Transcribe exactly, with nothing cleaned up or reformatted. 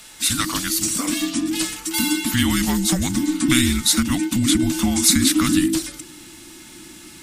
시작하겠습니다. 비오이 방송은 매일 새벽 두 시부터 세 시까지